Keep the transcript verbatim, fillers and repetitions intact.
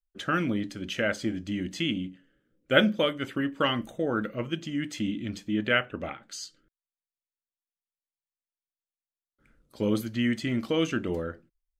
turn lead to the chassis of the D U T, then plug the three-prong cord of the D U T into the adapter box. Close the D U T enclosure door,